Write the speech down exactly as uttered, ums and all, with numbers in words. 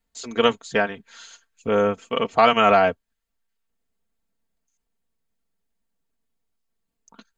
احسن جرافيكس يعني في في في عالم الالعاب.